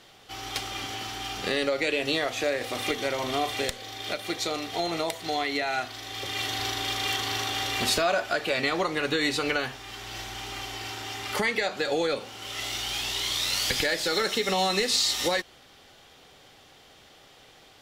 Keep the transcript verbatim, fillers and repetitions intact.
And I'll go down here, I'll show you if I flick that on and off there. That flicks on, on and off my, uh, my starter. Okay, now what I'm going to do is I'm going to crank up the oil. Okay, so I've got to keep an eye on this. Wait.